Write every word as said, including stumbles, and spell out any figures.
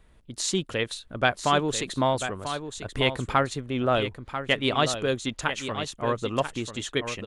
Its sea cliffs, about five or six miles from us, appear comparatively low, yet the icebergs detached from it are of the loftiest description,